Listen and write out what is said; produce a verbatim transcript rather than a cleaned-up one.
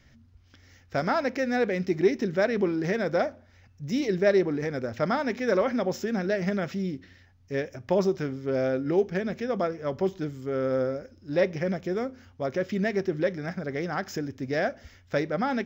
فمعنى كده ان انا بانتجريت الفاريبل اللي هنا ده دي الفاريبل اللي هنا ده. فمعنى كده لو احنا بصينا هنلاقي هنا في بوزيتيف لوب هنا كده او بوزيتيف لاج هنا كده، وبعد كده في نيجاتيف لاج لان احنا راجعين عكس الاتجاه. فيبقى معنى